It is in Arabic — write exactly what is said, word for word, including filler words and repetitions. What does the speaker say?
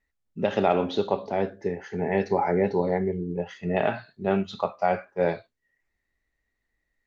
داخل على موسيقى بتاعت خناقات وحاجات، وهيعمل خناقة اللي هي الموسيقى بتاعت